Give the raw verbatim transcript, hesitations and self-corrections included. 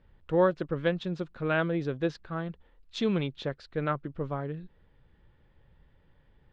Towards the prevention of calamities of this kind, too many checks cannot be provided.